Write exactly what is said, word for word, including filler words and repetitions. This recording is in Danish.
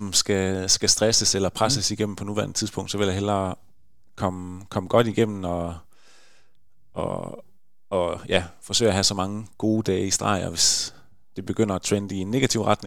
skal, skal stresses eller presses mm. igennem på nuværende tidspunkt, så vil jeg hellere komme, komme godt igennem og, og, og ja, forsøge at have så mange gode dage i streg, og hvis det begynder at trende i en negativ retning,